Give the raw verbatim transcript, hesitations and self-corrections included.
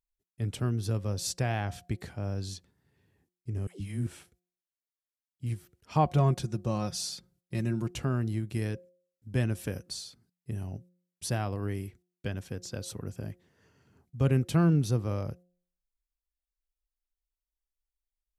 in terms of a staff because, you know, you've you've hopped onto the bus, and in return you get benefits, you know, salary, benefits, that sort of thing. But in terms of a